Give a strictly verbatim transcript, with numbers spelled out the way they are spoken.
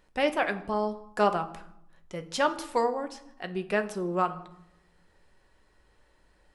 Peter and Paul got up. They jumped forward and began to run.